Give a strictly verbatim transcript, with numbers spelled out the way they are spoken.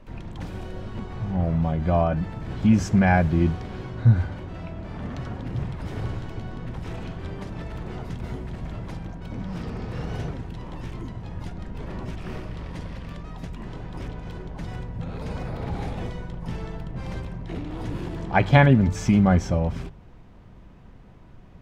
Oh my god. He's mad, dude. I can't even see myself.